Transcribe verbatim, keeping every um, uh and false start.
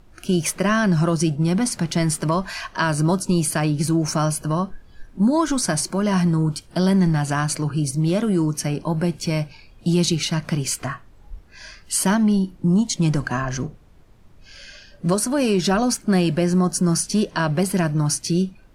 k ich strán hroziť nebezpečenstvo a zmocní sa ich zúfalstvo, môžu sa spoľahnúť len na zásluhy zmierujúcej obete Ježiša Krista. Sami nič nedokážu. Vo svojej žalostnej bezmocnosti a bezradnosti